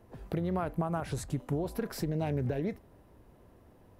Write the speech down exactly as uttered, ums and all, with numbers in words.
принимают монашеский постриг с именами Давид